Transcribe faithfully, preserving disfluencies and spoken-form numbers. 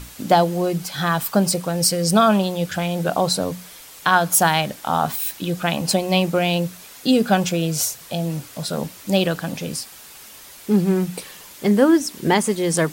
that would have consequences not only in Ukraine, but also outside of Ukraine, so in neighboring E U countries and also NATO countries. Mm-hmm. And those messages are